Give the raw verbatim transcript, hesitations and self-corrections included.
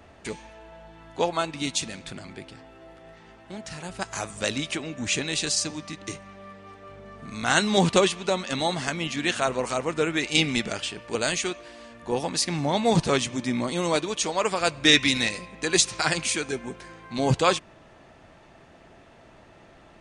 گفت من دیگه چی نمیتونم بگم. اون طرف اولی که اون گوشه نشسته بودید، من محتاج بودم، امام همینجوری خروار خروار داره به این میبخشه. بلند شد گفت آقا مثل که ما محتاج بودیم، ما این اومده بود شما رو فقط ببینه، دلش تنگ شده بود، محتاج